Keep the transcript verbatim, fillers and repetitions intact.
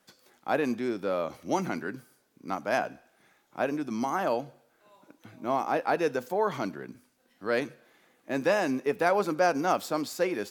I didn't do the one hundred, not bad. I didn't do the mile. No, I, I did the four hundred, right? And then, if that wasn't bad enough, some sadist